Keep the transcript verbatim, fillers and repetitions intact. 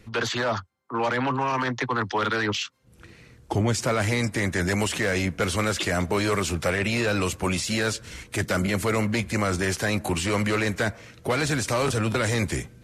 adversidad. Lo haremos nuevamente con el poder de Dios. ¿Cómo está la gente? Entendemos que hay personas que han podido resultar heridas, los policías que también fueron víctimas de esta incursión violenta. ¿Cuál es el estado de salud de la gente?